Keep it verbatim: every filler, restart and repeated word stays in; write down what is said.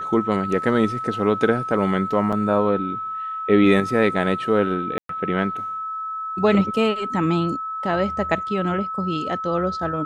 Discúlpame, ya que me dices que solo tres hasta el momento han mandado el, evidencia de que han hecho el, el experimento. Bueno, es que también cabe destacar que yo no le escogí a todos los salones.